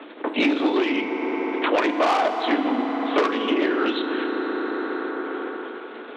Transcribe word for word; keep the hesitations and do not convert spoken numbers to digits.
Easily twenty-five to thirty years.